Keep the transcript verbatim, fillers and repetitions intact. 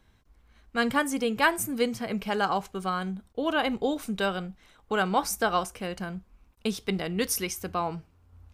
Man kann sie den ganzen Winter im Keller aufbewahren oder im Ofen dörren oder Most daraus keltern. Ich bin der nützlichste Baum.